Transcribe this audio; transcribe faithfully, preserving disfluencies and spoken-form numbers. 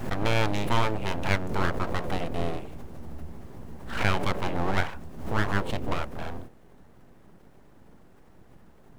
แต่แม่นี้ก็เห็นทำตัวปกติดีใครจะไปรู้ล่ะว่าเขาคิดแบบนั้น